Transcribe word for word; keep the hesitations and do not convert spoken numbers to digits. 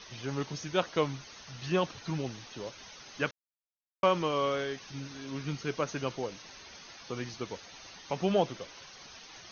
je me considère comme bien pour tout le monde, tu vois. Il y a pas de femme euh, où je ne serais pas assez bien pour elle. Ça n'existe pas. Enfin pour moi en tout cas.